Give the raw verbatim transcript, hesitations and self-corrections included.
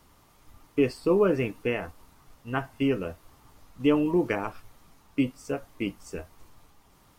Pessoas em pé na fila de um lugar Pizza Pizza.